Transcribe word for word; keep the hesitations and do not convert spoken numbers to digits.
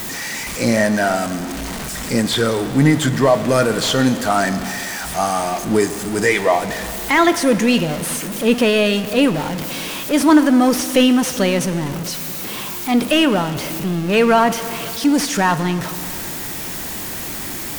And, um, and so we need to draw blood at a certain time uh, with, with A-Rod. Alex Rodriguez, a k a. A-Rod, is one of the most famous players around. And A-Rod, being A-Rod, he was traveling